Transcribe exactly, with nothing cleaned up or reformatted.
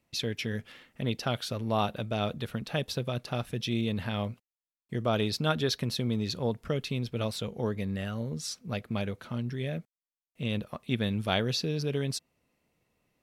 researcher, and he talks a lot about different types of autophagy and how your body's not just consuming these old proteins, but also organelles like mitochondria and even viruses that are in